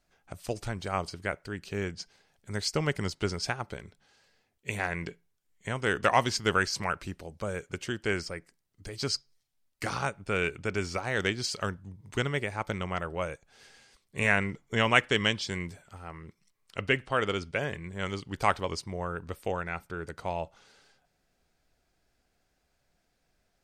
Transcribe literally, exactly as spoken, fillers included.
have full-time jobs, they've got three kids, and they're still making this business happen. And, you know, they're, they're obviously they're very smart people, but the truth is, like, they just got the, the desire. They just are going to make it happen no matter what. And, you know, like they mentioned, um, a big part of that has been, you know, this, we talked about this more before and after the call,